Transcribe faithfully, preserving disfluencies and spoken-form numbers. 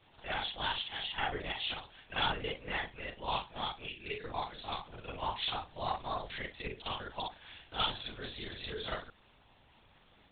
backslash dash haberdasher dot net magnet lock lock eight meter locker sock with a lock shop lock model trim tape locker clock non super zero zero zero